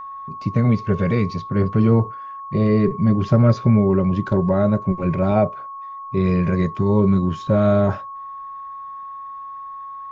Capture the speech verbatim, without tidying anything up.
Sí tengo mis preferencias. Por ejemplo, yo eh, me gusta más como la música urbana, como el rap, el reggaetón, me gusta